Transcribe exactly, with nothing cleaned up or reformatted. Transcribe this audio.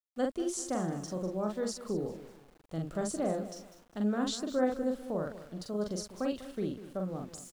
Let these stand till the water is cool, then press it out and mash the bread with a fork until it is quite free from lumps.